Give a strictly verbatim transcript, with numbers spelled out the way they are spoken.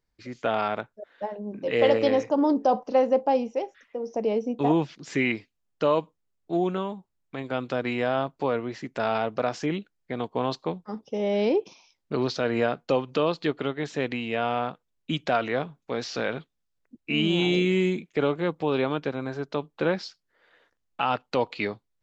visitar. Totalmente. Pero tienes Eh, como un top tres de países que te gustaría visitar. uf, sí, top uno, me encantaría poder visitar Brasil, que no conozco. Ok. Me gustaría, top dos, yo creo que sería Italia, puede ser. Nice. Y creo que podría meter en ese top tres a Tokio.